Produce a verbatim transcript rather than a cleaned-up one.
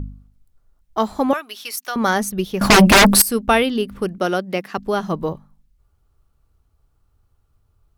অসমৰ বিশিষ্ট মাছ বিশেষজ্ঞক ছুপাৰী লীগ ফুটবলত দেখা পোৱা হ'ব